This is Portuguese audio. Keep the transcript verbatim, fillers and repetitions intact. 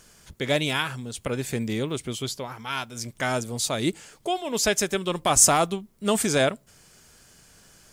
pegarem armas para defendê-lo, as pessoas estão armadas em casa e vão sair, como no sete de setembro do ano passado não fizeram.